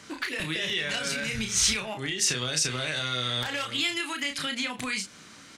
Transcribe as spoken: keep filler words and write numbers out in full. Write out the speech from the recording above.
oui, dans euh, une émission. Oui, c'est vrai, c'est vrai. Euh... Alors, rien ne vaut d'être dit en poésie.